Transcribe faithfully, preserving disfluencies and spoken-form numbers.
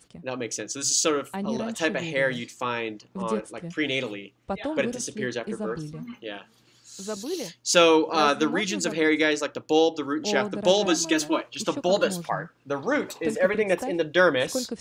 That makes sense. So this is sort of a, a type of hair you'd find on, like prenatally, but it disappears after birth. Yeah. So uh, the regions of hair, you guys, like the bulb, the root, and shaft. The bulb is, guess what? Just the bulbous part. The root is everything that's in the dermis.